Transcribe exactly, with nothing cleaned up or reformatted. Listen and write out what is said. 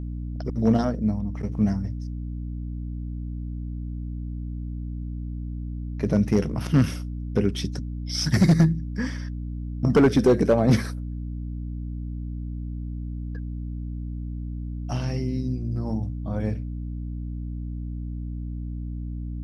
¿Alguna vez? No, no creo que una vez. Qué tan tierno. Peluchito. ¿Un peluchito de qué tamaño? Ay, no. A ver.